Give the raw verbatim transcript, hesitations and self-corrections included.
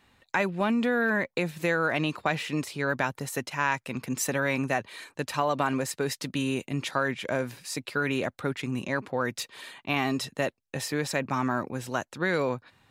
I wonder if there are any questions here about this attack, and considering that the Taliban was supposed to be in charge of security approaching the airport and that a suicide bomber was let through.